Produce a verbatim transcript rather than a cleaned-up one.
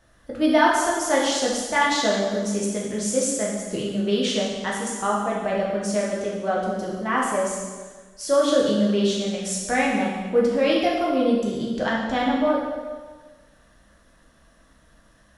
But without some such substantial and consistent resistance to innovation as is offered by the conservative well-to-do classes, social innovation and experiment would hurry the community into untenable